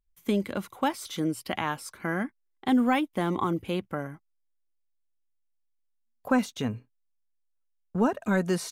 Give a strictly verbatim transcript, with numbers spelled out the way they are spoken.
Think of questions to ask her and write them on paper. Question: What are the